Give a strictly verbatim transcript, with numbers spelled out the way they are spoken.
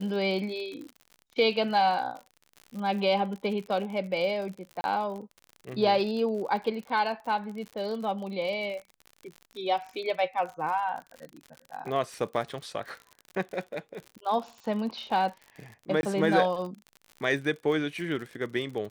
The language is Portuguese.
quando ele chega na, na guerra do território rebelde e tal. Uhum. E aí o, aquele cara tá visitando a mulher que, que a filha vai casar. Tarari, tarari. Nossa, essa parte é um saco. Nossa, é muito chato. Eu mas, falei, mas, não... é, mas depois, eu te juro, fica bem bom.